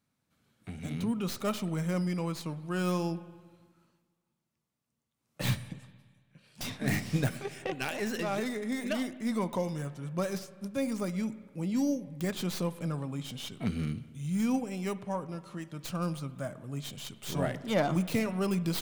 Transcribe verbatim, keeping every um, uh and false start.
Mm-hmm. And through discussion with him, you know, it's a real... no, no, it's, nah, he, he, no. he, he gonna call me after this. But it's, the thing is, like, you when you get yourself in a relationship, mm-hmm. you and your partner create the terms of that relationship. So right. yeah. we can't really discuss